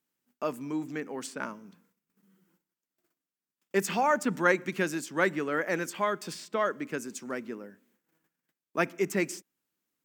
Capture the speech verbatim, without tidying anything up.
of movement or sound. It's hard to break because it's regular, and it's hard to start because it's regular. Like it takes